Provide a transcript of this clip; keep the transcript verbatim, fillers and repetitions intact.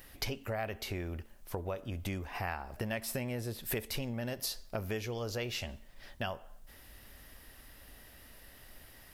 Take gratitude for what you do have. The next thing is, is fifteen minutes of visualization. Now,